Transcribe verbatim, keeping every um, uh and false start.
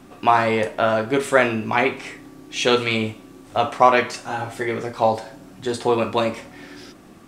My uh, good friend Mike showed me a product, uh, I forget what they're called, just totally went blank.